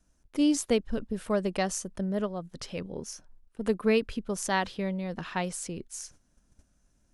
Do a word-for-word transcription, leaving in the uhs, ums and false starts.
These they put before the guests at the middle of the tables, for the great people sat here near the high seats.